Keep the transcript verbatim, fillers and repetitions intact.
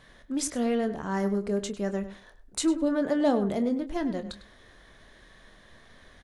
Miss Grayle and I will go together, two women alone and independent.